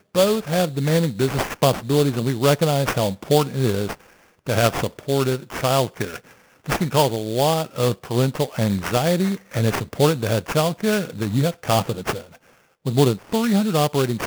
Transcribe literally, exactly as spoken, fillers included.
Both have demanding business responsibilities, and we recognize how important it is to have supportive child care. This can cause a lot of parental anxiety, and it's important to have child care that you have confidence in. With more than three hundred operating